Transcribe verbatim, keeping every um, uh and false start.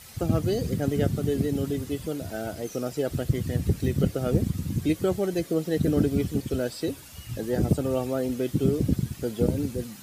হবে এখান থেকে আপনাদের যে নোটিফিকেশন আইকন আছে আপনাকে এখানে ক্লিক করতে হবে। ক্লিক করার পরে দেখতে পাচ্ছেন একটি নোটিফিকেশন চলে আসছে যে Hasanur Rahman invite to join